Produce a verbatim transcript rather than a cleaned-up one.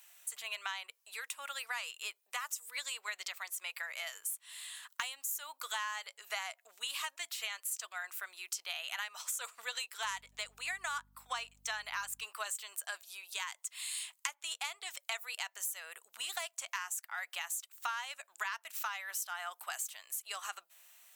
messaging in mind, you're totally right. It that's really where the difference maker is. I am so glad that we had the chance to learn from you today, and I'm also really glad that we are not quite done asking questions of you yet. At the end of every episode, we like to ask our guest five rapid-fire style questions. You'll have a